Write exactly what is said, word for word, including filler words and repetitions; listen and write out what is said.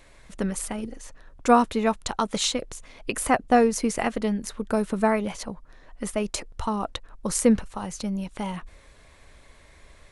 of them as sailors, drafted off to other ships, except those whose evidence would go for very little, as they took part or sympathised in the affair.